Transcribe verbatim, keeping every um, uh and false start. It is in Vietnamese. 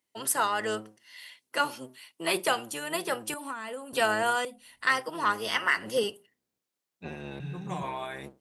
Cũng sợ được. Công lấy chồng chưa, lấy chồng chưa hoài luôn, trời ơi, ai cũng hỏi thì ám ảnh thiệt. Đúng rồi.